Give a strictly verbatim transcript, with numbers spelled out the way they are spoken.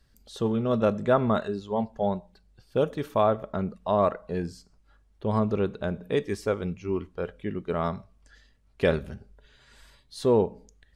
So we know that gamma is one point three five and R is two hundred eighty-seven joule per kilogram Kelvin. So